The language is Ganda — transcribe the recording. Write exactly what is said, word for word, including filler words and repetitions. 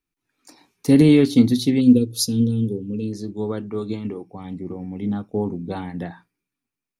Teriiyo kintu kibi nga kusanga ng'omulenzi gw'obadde ogenda okwanjula omulinako oluganda.